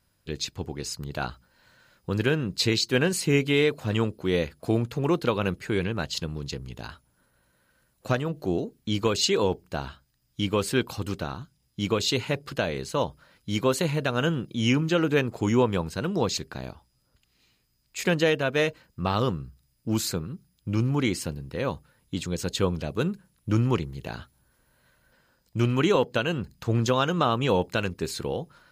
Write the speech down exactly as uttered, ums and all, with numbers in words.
짚어보겠습니다. 오늘은 제시되는 세 개의 관용구에 공통으로 들어가는 표현을 맞히는 문제입니다. 관용구 이것이 없다, 이것을 거두다, 이것이 해프다에서 이것에 해당하는 이음절로 된 고유어 명사는 무엇일까요? 출연자의 답에 마음, 웃음, 눈물이 있었는데요. 이 중에서 정답은 눈물입니다. 눈물이 없다는 동정하는 마음이 없다는 뜻으로